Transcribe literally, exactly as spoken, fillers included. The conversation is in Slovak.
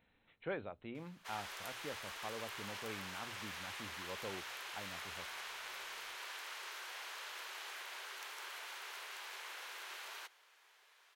Čo je za tým a stratia sa spaľovacie motory navždy z našich životov? Aj na to sa...